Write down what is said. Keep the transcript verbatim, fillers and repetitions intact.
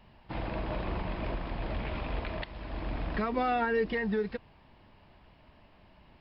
Come on, you can do it.